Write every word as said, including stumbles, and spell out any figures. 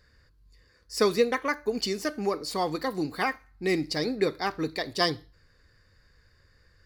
Sầu riêng Đắk Lắk cũng chín rất muộn so với các vùng khác nên tránh được áp lực cạnh tranh.